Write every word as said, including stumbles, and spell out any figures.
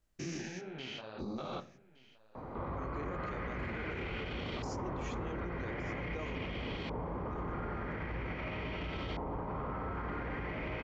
Kanka yok ya, ben böyle aslında düşünürdüm de sen devam et.